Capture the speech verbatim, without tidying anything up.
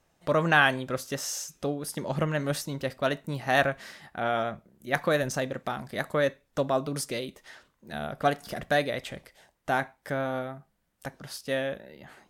porovnání prostě s, tou, s tím ohromným množstvím těch kvalitních her, uh, jako je ten Cyberpunk, jako je to Baldur's Gate, uh, kvalitních RPGček, tak, uh, tak prostě